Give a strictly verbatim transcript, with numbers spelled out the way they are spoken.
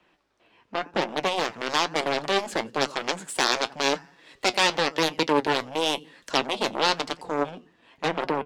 ว่าผมไม่ได้อยากรู้ลาบในเรื่องส่วนตัวของนักศึกษาหรอกนะแต่การโดดเรียนไปดูดวงนี่เขาไม่เห็นว่ามันจะคุ้มแล้วหมอดู